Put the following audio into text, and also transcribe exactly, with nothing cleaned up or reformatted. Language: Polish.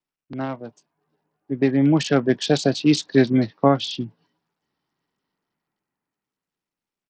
Nawet gdybym musiał wykrzesać iskry z mych kości